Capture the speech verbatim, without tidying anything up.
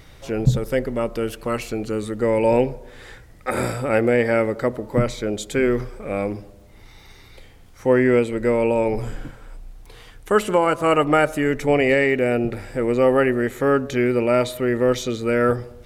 So think about those questions as we go along. I may have a couple questions too um, for you as we go along. First of all, I thought of Matthew twenty-eight, and it was already referred to, the last three verses there.